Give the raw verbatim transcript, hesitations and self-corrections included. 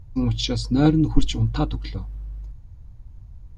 байсан учраас нойр нь хүрч унтаад өглөө.